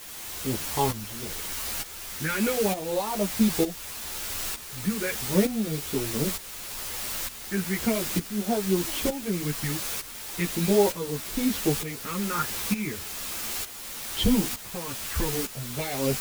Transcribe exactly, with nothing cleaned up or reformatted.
in harm's way. Now, I know a lot of people do that, bring their children, is because if you have your children with you, it's more of a peaceful thing. I'm not here to cause trouble and violence